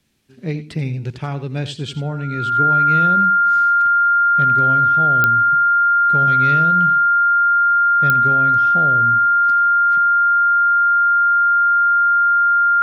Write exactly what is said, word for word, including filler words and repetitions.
eighteen. The title of the message this morning is Going In and Going Home. Going in and going home.